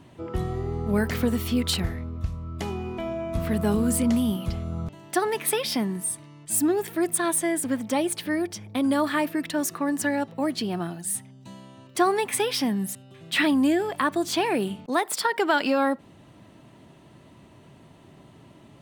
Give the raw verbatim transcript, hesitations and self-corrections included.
Work for the future. For those in need. Don't mixations. Smooth fruit sauces with diced fruit and no high fructose corn syrup or G M Os. Don't mixations. Try new apple cherry. Let's talk about your